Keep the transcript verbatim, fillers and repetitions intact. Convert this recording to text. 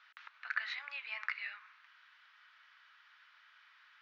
Покажи мне Венгрию.